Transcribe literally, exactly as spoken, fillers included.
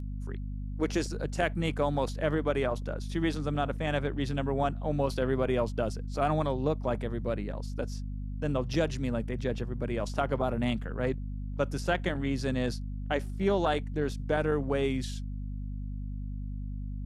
freak, which is a technique almost everybody else does. Two reasons I'm not a fan of it. Reason number one, almost everybody else does it. So I don't want to look like everybody else. That's then they'll judge me like they judge everybody else. Talk about an anchor, right? But the second reason is I feel like there's better ways